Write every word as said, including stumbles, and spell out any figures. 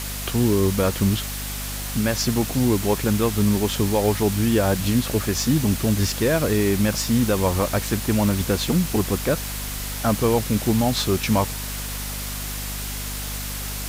tout, euh, bah, à Toulouse. Merci beaucoup Brock Lenders de nous recevoir aujourd'hui à Jim's Prophecy, donc ton disquaire, et merci d'avoir accepté mon invitation pour le podcast. Un peu avant qu'on commence, tu m'as